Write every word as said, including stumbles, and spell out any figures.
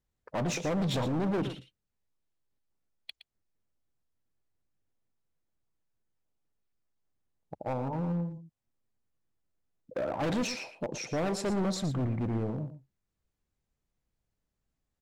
Abi şu an bir canlıdır. Aa. E, ayrıca su- Sual seni nasıl güldürüyor?